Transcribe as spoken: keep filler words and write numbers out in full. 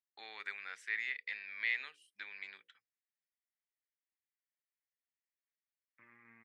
o de una serie en menos de un minuto?